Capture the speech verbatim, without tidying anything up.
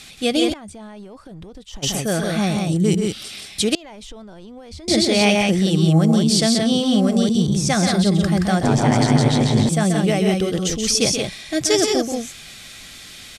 也令大家有很多的揣测和疑虑。举例来说呢，因为生成式 A I 可以模拟声音、模拟影像，甚至我们看到接下来生成式影像也越来越多的出现。那这个部分